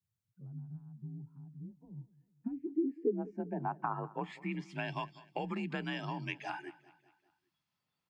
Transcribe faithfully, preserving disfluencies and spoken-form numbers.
Každý si na sebe natáhl kostým svého oblíbeného Megara.